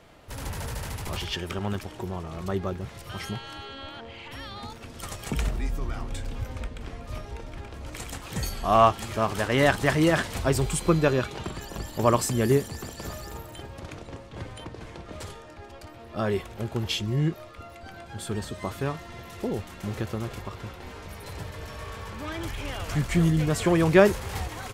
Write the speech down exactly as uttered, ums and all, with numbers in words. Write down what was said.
Oh, j'ai tiré vraiment n'importe comment là, my bad, hein, franchement. Ah, putain, derrière, derrière. Ah, ils ont tous spawn derrière. On va leur signaler. Allez, on continue. On se laisse pas faire. Oh, mon katana qui est par terre. Plus qu'une élimination et on gagne.